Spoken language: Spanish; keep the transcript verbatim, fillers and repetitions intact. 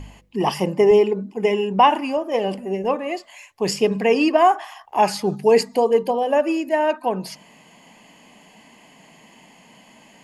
la gente del, del barrio, de alrededores, pues siempre iba a su puesto de toda la vida, con